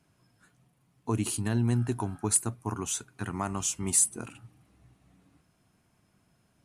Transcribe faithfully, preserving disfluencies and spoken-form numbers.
Originalmente compuesta por los hermanos Mr.